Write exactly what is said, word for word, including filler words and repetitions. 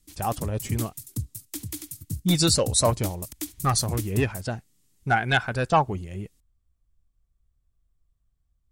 夹出来取暖。一只手烧焦了，那时候爷爷还在，奶奶还在照顾爷爷。